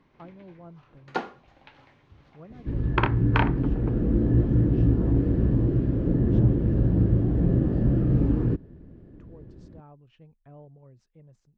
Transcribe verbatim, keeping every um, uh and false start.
I know one thing. When I get towards establishing Elmore's innocence.